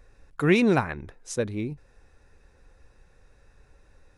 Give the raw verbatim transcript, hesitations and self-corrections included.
"Greenland," said he.